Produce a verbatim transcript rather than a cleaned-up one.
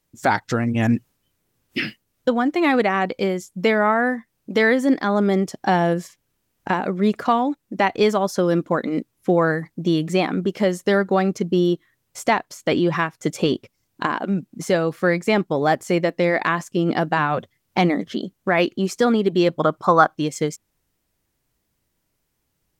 factoring in. The one thing I would add is there are there is an element of uh, recall that is also important for the exam, because there are going to be steps that you have to take. Um, so, for example, let's say that they're asking about energy, right? You still need to be able to pull up the association